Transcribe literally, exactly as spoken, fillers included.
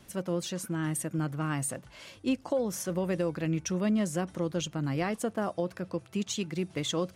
од шеснаесет на дваесет. И Колс воведе ограничување за продажба на јајцата откако птичји грип беше открит